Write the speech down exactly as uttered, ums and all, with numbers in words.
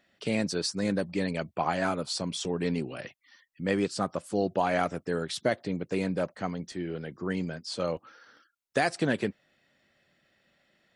Kansas, and they end up getting a buyout of some sort anyway. And maybe it's not the full buyout that they're expecting, but they end up coming to an agreement. So that's going to continue.